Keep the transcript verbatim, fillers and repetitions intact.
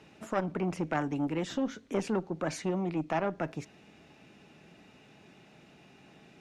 La font principal d'ingressos és l'ocupació militar al Pakistan.